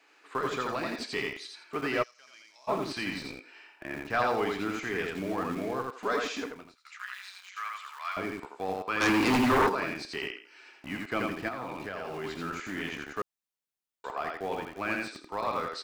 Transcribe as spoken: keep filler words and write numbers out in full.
fresher landscapes for the upcoming autumn season. And Callaway's Nursery has more and more fresh shipments of trees and shrubs arriving for fall planting in your landscape. You've come to count on Callaway's Nursery as your trust for high-quality plants and products